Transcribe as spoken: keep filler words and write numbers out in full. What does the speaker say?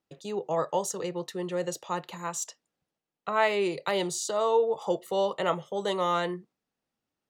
you are also able to enjoy this podcast. I I am so hopeful, and I'm holding on